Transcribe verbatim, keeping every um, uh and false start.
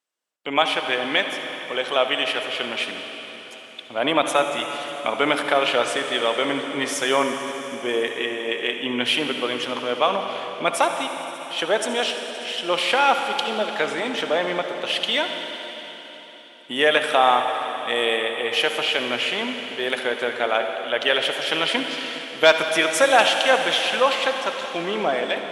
במה שבאמת הולך להביא לי שפע של נשים. ואני מצאתי, מהרבה מחקר שעשיתי והרבה ניסיון עם נשים ודברים שאנחנו העברנו, מצאתי שבעצם יש שלושה אפיקים מרכזיים שבהם אם אתה תשקיע, יהיה לך שפע של נשים, ויהיה לך יותר קל להגיע לשפע של נשים, ואתה תרצה להשקיע בשלושת התחומים האלה,